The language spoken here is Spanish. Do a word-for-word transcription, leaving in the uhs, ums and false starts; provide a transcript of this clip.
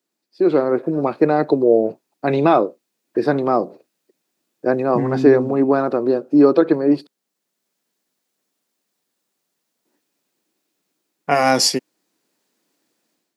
Sí, o sea, es como más que nada como animado, es animado, es animado, es una serie Mm. muy buena también. Y otra que me he visto, Ah, sí.